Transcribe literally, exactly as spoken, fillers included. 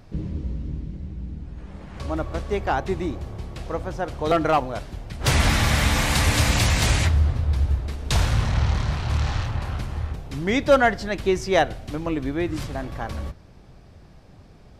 మన ప్రత్యేక అతిథి ప్రొఫెసర్ కోదండరామ్ గారు. మీతో నడిచిన కేసీఆర్ మిమ్మల్ని విభేదించడానికి కారణం?